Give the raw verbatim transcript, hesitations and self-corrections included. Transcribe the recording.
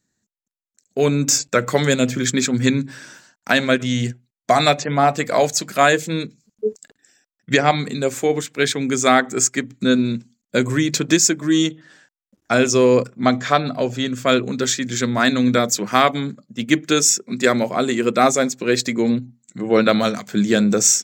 Und da kommen wir natürlich nicht umhin, einmal die Banner-Thematik aufzugreifen. Wir haben in der Vorbesprechung gesagt, es gibt einen Agree to Disagree. Also man kann auf jeden Fall unterschiedliche Meinungen dazu haben. Die gibt es und die haben auch alle ihre Daseinsberechtigung. Wir wollen da mal appellieren, das